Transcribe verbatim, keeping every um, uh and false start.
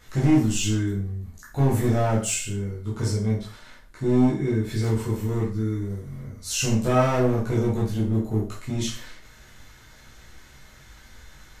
queridos convidados do casamento que fizeram o favor de se juntar, cada um contribuiu com o que quis.